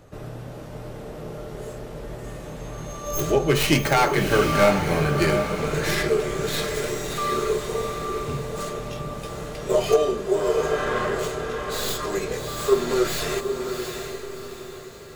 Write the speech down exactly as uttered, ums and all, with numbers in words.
What was she cocking her gun gonna do? I'm gonna show you something beautiful. The whole world screaming for mercy.